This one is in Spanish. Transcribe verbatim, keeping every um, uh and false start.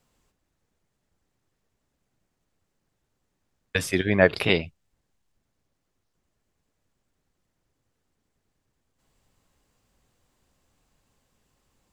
Destino final, ¿qué?